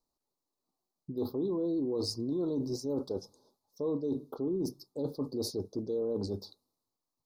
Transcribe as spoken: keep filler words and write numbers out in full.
The freeway was nearly deserted, though they cruised effortlessly to their exit.